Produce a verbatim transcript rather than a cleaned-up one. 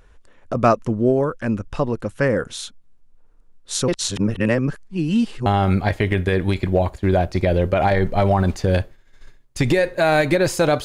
about the war and the public affairs. So it's um, I figured that we could walk through that together, but I, I wanted to to get uh, get us set up